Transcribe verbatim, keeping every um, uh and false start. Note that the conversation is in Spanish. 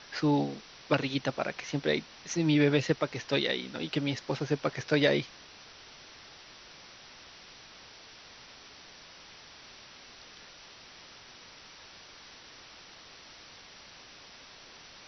su barriguita para que siempre hay, si mi bebé sepa que estoy ahí, ¿no? Y que mi esposa sepa que estoy ahí.